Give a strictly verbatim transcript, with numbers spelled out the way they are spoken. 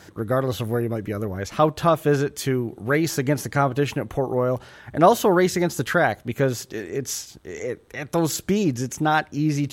regardless of where you might be otherwise. How tough is it to race against the competition at Port Royal and also race against the track? Because it's it, at those speeds, it's not easy